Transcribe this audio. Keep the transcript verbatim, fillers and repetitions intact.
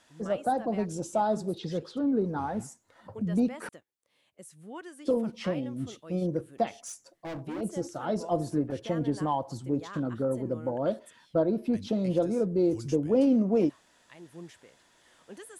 is a type of exercise which is extremely nice because no change in the text of the exercise. Obviously, the change is not switching a girl with a boy, but if you change a little bit the way in which